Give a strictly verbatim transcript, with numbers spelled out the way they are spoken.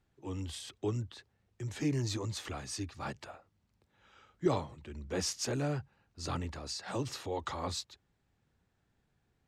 uns und empfehlen Sie uns fleißig weiter. Ja, und den Bestseller Sanitas Health Forecast